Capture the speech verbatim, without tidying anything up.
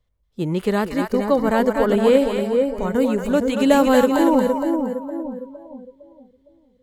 இன்னைக்கு ராத்திரி தூக்கம் வராது போலயே. படம் இவ்ளோ திகிலாவா இருக்கும்?